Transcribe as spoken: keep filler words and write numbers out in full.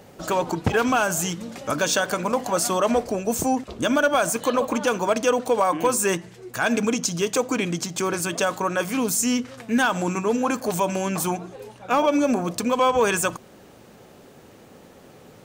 bakabakupira amazi bagashaka ngo no kubasohoramo ku ngufu, nyamara bazi ko no kurya ngo barya uko bakoze. Kandi muri iki gihe cyo kwirinda iki cyorezo cya coronavirus nta muntu n'umwe uri kuva mu nzu, aho bamwe mu butumwa baba bohereza